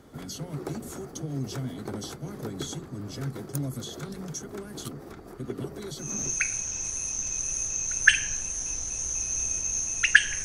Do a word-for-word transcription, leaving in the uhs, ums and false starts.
and saw an eight-foot-tall giant in a sparkling sequin jacket pull off a stunning triple axel. It would not be a surprise.